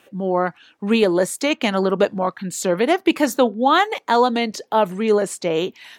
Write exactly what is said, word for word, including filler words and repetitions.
more realistic and a little bit more conservative, because the one element of real estate